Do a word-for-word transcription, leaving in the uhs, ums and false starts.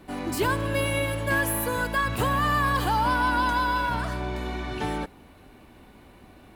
将命运的锁打破。